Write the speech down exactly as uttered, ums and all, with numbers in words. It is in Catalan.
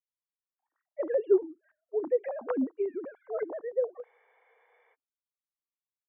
En la llum, un de carbon és una forma de Déu.